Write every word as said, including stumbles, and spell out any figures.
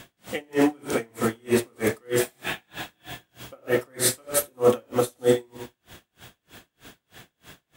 And then we've been for years with our grief, but that grief's fixed and I don't miss meeting